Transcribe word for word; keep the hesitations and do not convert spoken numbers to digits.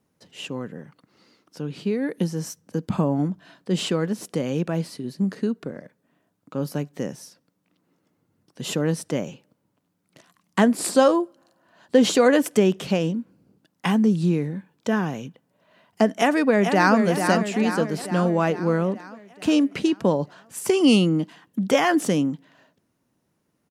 shorter. So here is this, the poem, The Shortest Day by Susan Cooper. It goes like this. The shortest day. And so the shortest day came, and the year died. And everywhere, everywhere down the down, centuries down, of the snow-white down, world down, down, came people singing, dancing,